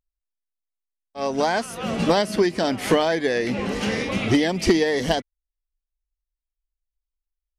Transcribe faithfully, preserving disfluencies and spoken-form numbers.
Uh, last last week on Friday, the M T A had